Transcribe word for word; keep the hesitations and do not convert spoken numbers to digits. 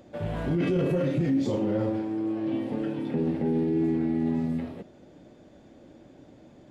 We're doing a Freddie King song now.